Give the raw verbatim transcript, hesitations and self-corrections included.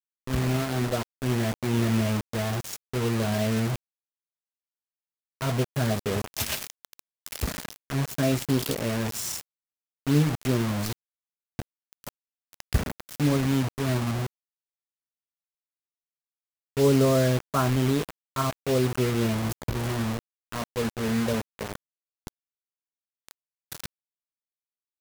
unboxing natin yung medyas kulay avocado. Ang size nito is medium, small medium, color family apple green. Apple green daw.